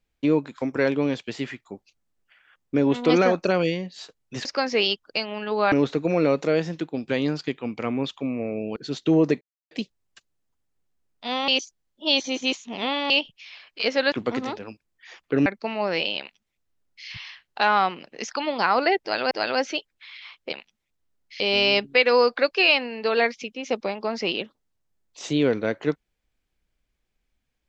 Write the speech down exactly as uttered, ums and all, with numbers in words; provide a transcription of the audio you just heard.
digo que compre algo en específico. Me Mm, gustó la Esto otra vez, dis- los conseguí en un me lugar. gustó como la otra vez en tu cumpleaños que compramos como esos tubos de ti. Mm, y sí, sí, sí, sí, mm, eso lo, Disculpa que te ujú, interrumpa. Pero lugar como de, am, es como un outlet o algo, algo así. em, eh, mm, pero creo que en Dollar City se pueden conseguir. sí, ¿verdad? Creo